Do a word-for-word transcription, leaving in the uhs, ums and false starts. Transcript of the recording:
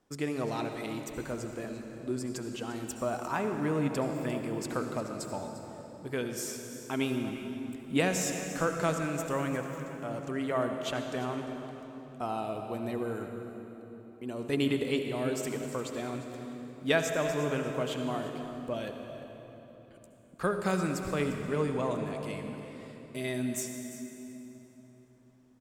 was getting a lot of hate because of them losing to the Giants, but I really don't think it was Kirk Cousins' fault. Because, I mean, yes, Kirk Cousins throwing a, a three-yard check down uh, when they were, you know, they needed eight yards to get the first down. Yes, that was a little bit of a question mark, but Kirk Cousins played really well in that game. And